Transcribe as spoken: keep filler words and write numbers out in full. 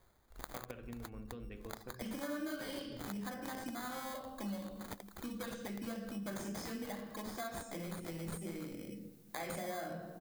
va perdiendo un montón de cosas. Estoy hablando de dejar plasmado como tu perspectiva, tu percepción de las cosas en ese, en ese, a esa edad.